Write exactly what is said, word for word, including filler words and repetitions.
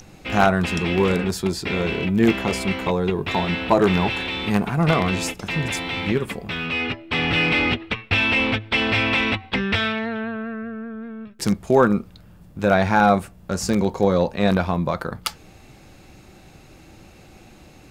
patterns of the wood. This was a new custom color that we're calling Buttermilk, and I don't know, I just I think it's beautiful. It's important that I have a single coil and a humbucker.